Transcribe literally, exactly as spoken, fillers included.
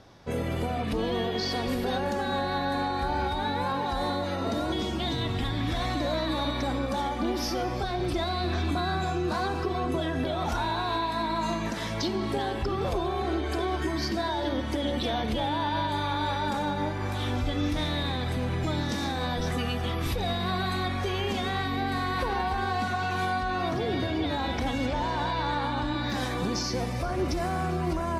Tak bersandar, dengarkan lagu sepanjang malam aku berdoa, cintaku untukmu selalu terjaga. Sepanjang malam